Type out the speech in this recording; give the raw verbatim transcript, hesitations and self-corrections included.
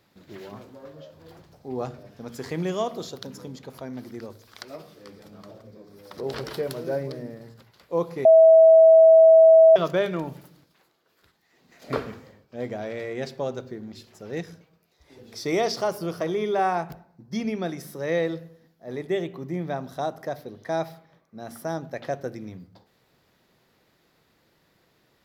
וואה, אתם מצליחים לראות או שאתם צריכים משקפיים מגדילות? ברוך השם, עדיין... אוקיי. רבנו. רגע, יש פה עוד דפים, מישהו צריך? כשיש חס וחלילה דינים על ישראל, על ידי ריקודים והמחאת כף אל כף, נעשה המתקת הדינים.